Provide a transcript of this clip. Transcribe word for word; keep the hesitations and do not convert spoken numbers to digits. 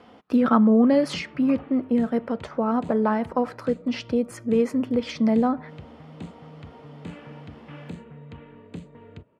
Die Ramones spielten ihr Repertoire bei Live-Auftritten stets wesentlich schneller